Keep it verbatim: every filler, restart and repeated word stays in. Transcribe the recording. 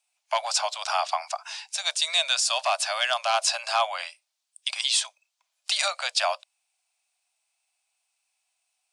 包括操作它的方法，这个精炼的手法才会让大家称它为一个艺术。第二个角度，